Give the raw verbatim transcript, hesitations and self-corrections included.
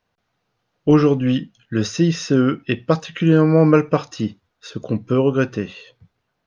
Aujourd'hui, le C I C E est particulièrement mal parti, ce qu'on peut regretter.